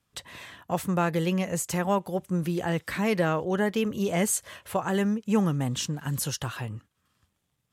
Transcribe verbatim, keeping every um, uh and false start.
Offenbar gelinge es Terrorgruppen wie Al-Qaida oder dem I S, vor allem junge Menschen anzustacheln.